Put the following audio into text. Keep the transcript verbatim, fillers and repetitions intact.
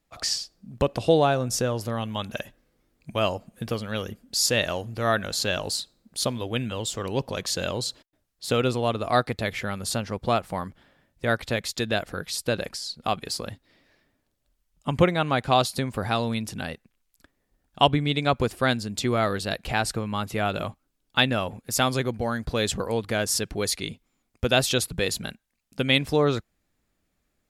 but the whole island sails there on Monday. Well, it doesn't really sail. There are no sails. Some of the windmills sort of look like sails. So does a lot of the architecture on the central platform. The architects did that for aesthetics, obviously. I'm putting on my costume for Halloween tonight. I'll be meeting up with friends in two hours at Cask of Amontillado. I know, it sounds like a boring place where old guys sip whiskey, but that's just the basement. The main floor is